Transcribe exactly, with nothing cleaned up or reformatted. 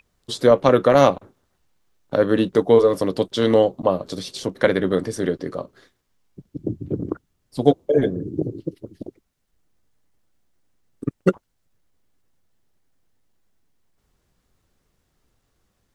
としてはパルからハイブリッド口座のその途中の、まあ、ちょっとしょっぴかれてる分、手数料というか、そこ、